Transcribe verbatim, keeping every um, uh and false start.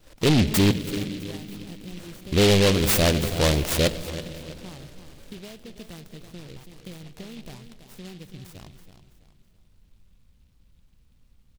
In deep, little Robin decided the following step. He read that the bug had closed and, going back, surrendered himself.